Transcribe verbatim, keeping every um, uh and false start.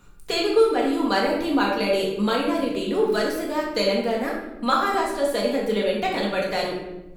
తెలుగు మరియు మరాఠీ మాట్లాడే మైనారిటీలు వరుసగా తెలంగాణ, మహారాష్ట్ర సరిహద్దుల వెంట కనబడతారు.